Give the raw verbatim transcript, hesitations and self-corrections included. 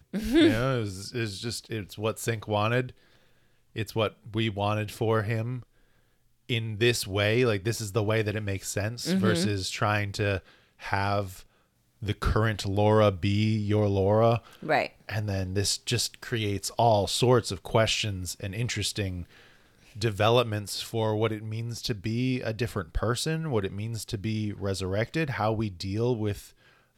You know, is is just it's what Sync wanted. It's what we wanted for him in this way. Like, this is the way that it makes sense mm-hmm. versus trying to have the current Laura be your Laura. Right. And then this just creates all sorts of questions and interesting developments for what it means to be a different person, what it means to be resurrected, how we deal with